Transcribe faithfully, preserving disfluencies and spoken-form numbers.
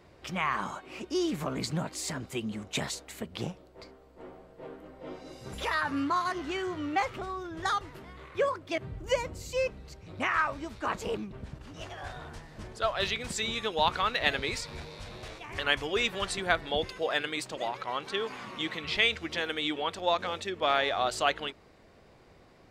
Now, evil is not something you just forget. Come on, you metal lump! You'll get... That's it! Now you've got him! So, as you can see, you can lock onto enemies. And I believe once you have multiple enemies to lock onto, you can change which enemy you want to lock onto by uh, cycling...